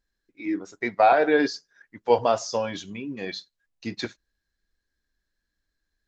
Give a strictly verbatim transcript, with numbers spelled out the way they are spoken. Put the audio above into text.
e você tem várias informações minhas que te